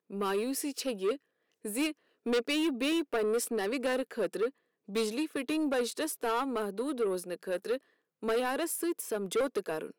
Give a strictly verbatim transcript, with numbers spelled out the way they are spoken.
مایوسی چھےٚ یہ زِ مےٚ پیٚیہِ بیٚیہِ پننس نوِ گرٕ خٲطرٕ بجلی فٹنگ بجٹس تام محدود روزنہٕ خٲطرٕ معیارس سۭتۍ سمجھوتہٕ کرُن۔